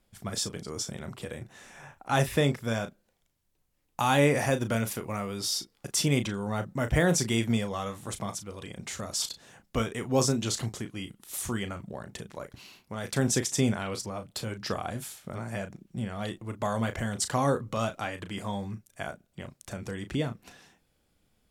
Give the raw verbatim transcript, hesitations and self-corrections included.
If my siblings are listening, I'm kidding. I think that I had the benefit when I was a teenager where my, my parents gave me a lot of responsibility and trust, but it wasn't just completely free and unwarranted. Like when I turned sixteen, I was allowed to drive, and I had, you know, I would borrow my parents' car, but I had to be home at, you know, ten thirty p.m.